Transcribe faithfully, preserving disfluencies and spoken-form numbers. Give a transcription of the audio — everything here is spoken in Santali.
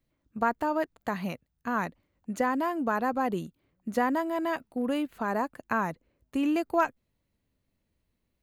ᱵᱟᱛᱟᱣᱟᱫ ᱛᱟᱦᱮᱸᱫ ᱟᱨ ᱡᱟᱱᱟᱝ ᱵᱟᱨᱟᱵᱟᱨᱤᱭ, ᱡᱟᱱᱟᱝ ᱟᱱᱟᱜ ᱠᱩᱲᱟᱹᱭ ᱯᱷᱟᱨᱟᱠ ᱟᱨ ᱛᱤᱨᱞᱟᱹ ᱠᱚᱣᱟᱜ